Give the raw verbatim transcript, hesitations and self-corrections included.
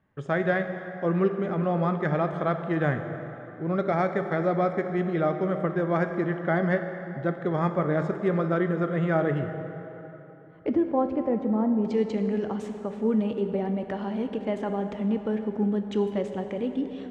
बरसाई जाएँ और मुल्क में अमन व अमान के हालात ख़राब किए जाएँ। उन्होंने कहा कि फैज़ाबाद के करीबी इलाकों में फ़र्द वाहिद की रिट कायम है, जबकि वहाँ पर रियासत की अमलदारी नज़र नहीं आ रही। इधर फ़ौज के तर्जुमान मेजर जनरल आसिफ गफूर ने एक बयान में कहा है कि फैज़ाबाद धरने पर हुकूमत जो फैसला करेगी